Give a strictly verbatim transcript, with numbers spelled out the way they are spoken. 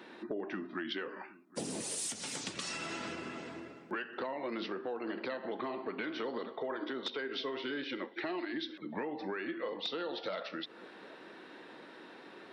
four two three zero. Rick Collin is reporting at Capital Confidential that according to the State Association of Counties, the growth rate of sales tax receipts